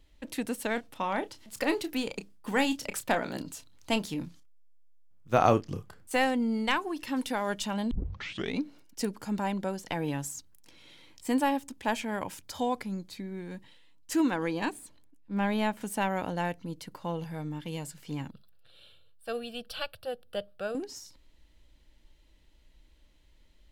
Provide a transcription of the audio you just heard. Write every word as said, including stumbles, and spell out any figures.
to the third part. It's going to be a great experiment. Thank you. The outlook. So now we come to our challenge to combine both areas. Since I have the pleasure of talking to two Marias, Maria Fusaro allowed me to call her Maria Sofia. So we detected that both